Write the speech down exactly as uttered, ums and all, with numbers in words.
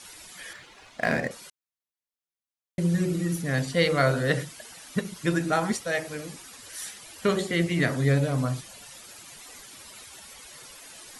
Yani bilirsin yani şey var böyle gıdıklanmış da ayaklarım. Çok şey değil yani uyarı amaç.